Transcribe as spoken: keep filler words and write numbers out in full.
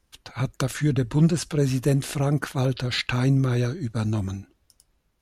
hat dafür der Bundespräsident Frank-Walter Steinmeier übernommen.